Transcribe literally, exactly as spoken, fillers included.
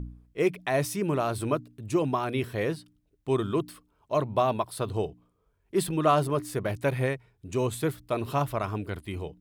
एक ऐसी मुलाज़मत जो मानी ख़ेज़, पुरलुत्फ़ और बामक़सद हो, इस मुलाज़मत से बेहतर है जो सिर्फ़ तनख़्वाह फ़राहम करती हो।